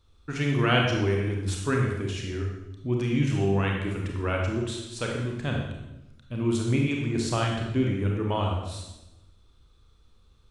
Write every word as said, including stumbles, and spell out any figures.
Pershing graduated in the spring of this year with the usual rank given to graduates, second lieutenant, and was immediately assigned to duty under Miles.